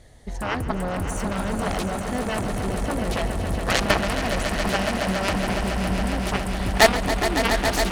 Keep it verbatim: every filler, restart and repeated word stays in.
إسعاف المواد الصناعية المعتادة المتوجة والمبنية على استخدام المواد البلاستيكية التي تؤدي